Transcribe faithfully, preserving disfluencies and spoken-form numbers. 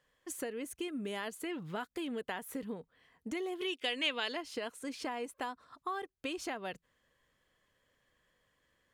Service کے معیار سے واقعی متاثر ہوں۔ ڈیلیوری کرنے والا شخص شائستہ اور پیشہ ور